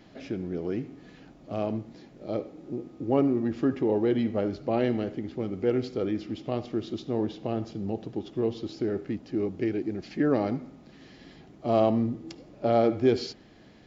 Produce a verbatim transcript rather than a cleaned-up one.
really. Um, uh, one referred to already by this Byam, I think it's one of the better studies, response versus no response in multiple sclerosis therapy to a beta interferon. Um, uh, this